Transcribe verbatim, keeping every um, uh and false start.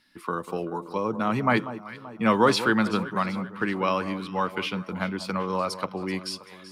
for a full workload. Now he might, you know, Royce Freeman's been running pretty well. He was more efficient than Henderson over the last couple of weeks.